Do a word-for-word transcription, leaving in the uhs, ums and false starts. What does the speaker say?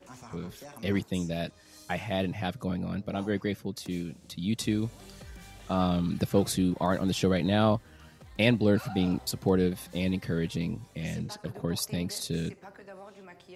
with everything that I had and have going on. But I'm very grateful to to you two, um, the folks who aren't on the show right now, and Blurred for being supportive and encouraging. And of course, thanks to